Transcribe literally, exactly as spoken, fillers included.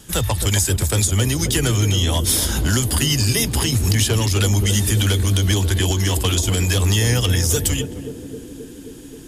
Appartenait cette fin de semaine et week-end à venir. Le prix, les prix du challenge de la mobilité de l'Agglo de B ont été remis en fin de semaine dernière. Les ateliers